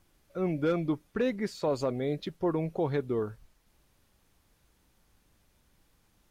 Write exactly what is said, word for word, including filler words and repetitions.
andando preguiçosamente por um corredor